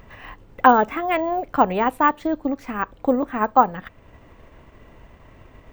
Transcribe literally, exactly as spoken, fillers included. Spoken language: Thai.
เอ่อถ้างั้นขออนุญาตทราบชื่อคุณลูกช้าคุณลูกค้าก่อนนะคะ